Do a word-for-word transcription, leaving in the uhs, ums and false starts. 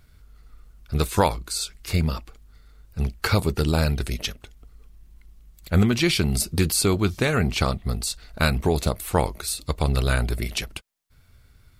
And the frogs came up and covered the land of Egypt. And the magicians did so with their enchantments, and brought up frogs upon the land of Egypt.